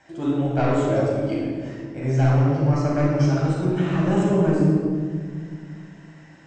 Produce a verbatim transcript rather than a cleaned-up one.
تولد محتوا صورت میگیره. یعنی زمانی که ما اصلا باید مشخص کنیم هدف اون قضیه